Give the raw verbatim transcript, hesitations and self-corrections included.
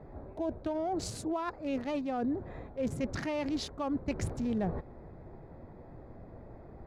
coton, soie et rayon, et c'est très riche comme textile.